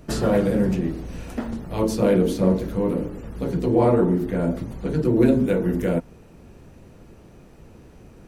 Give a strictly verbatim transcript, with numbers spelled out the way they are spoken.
Outside energy, outside of South Dakota. Look at the water we've got. Look at the wind that we've got.